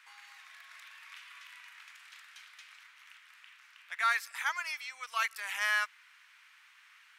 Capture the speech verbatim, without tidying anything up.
Now guys, how many of you would like to have